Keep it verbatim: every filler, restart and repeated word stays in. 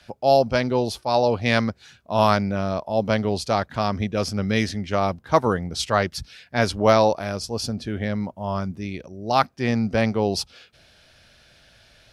All Bengals. Follow him on uh, all bengals dot com. He does an amazing job covering the Stripes, as well as listen to him on the Locked In Bengals